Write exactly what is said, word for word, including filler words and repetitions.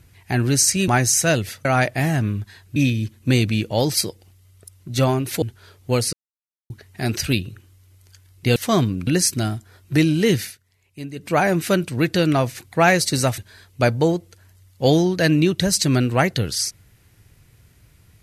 and receive myself where I am, ye may be also. John four, verses two and three. Dear affirmed listener, believe in the triumphant return of Christ is by both Old and New Testament writers.